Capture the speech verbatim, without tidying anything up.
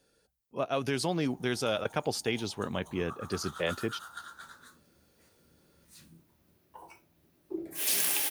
Well, there's only there's a, a couple stages where it might be a, a disadvantage.